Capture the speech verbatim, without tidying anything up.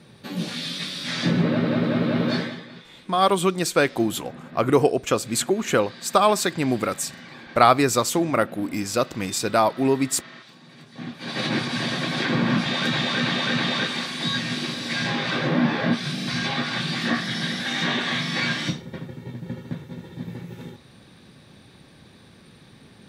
Má rozhodně své kouzlo a kdo ho občas vyzkoušel, stále se k němu vrací. Právě za soumraku i za tmy se dá ulovit